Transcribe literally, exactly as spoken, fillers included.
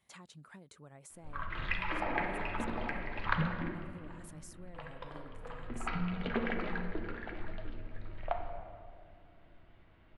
attaching credit to what I say. Nevertheless, I swear that I related the facts.